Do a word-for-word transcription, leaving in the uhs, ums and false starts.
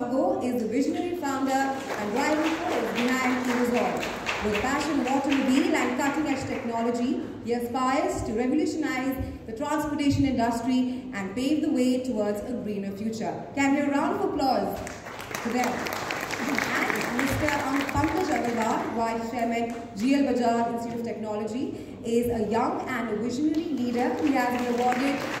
Go is the visionary founder and driving force behind Innosolve. With a passion of automobile and cutting-edge technology, he aspires to revolutionize the transportation industry and pave the way towards a greener future. Can we have a round of applause to them? And Mister Pankaj Agarwal, Vice Chairman, G L Bajaj Institute of Technology, is a young and a visionary leader. He has been awarded